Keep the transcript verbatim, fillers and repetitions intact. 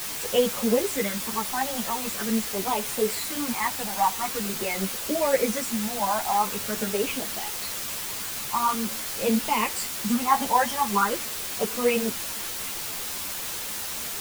a coincidence that we're finding the earliest evidence for life so soon after the rock record begins, or is this more of a preservation effect? Um, in fact, do we have the origin of life occurring